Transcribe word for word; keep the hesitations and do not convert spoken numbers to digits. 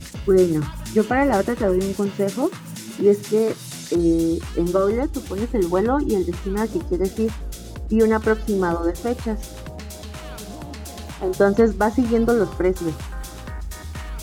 Bueno, yo para la otra te doy un consejo y es que eh, en Google tú pones el vuelo y el destino al que quieres ir y un aproximado de fechas. Entonces vas siguiendo los precios.